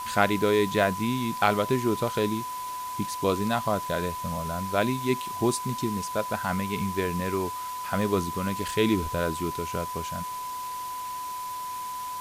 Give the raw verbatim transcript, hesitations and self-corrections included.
خریدای جدید، البته ژوتا خیلی فیکس بازی نخواهد کرد احتمالاً، ولی یک حسنی که نسبت به همه این ورنر و همه بازیکنایی که خیلی بهتر از ژوتا شاید باشن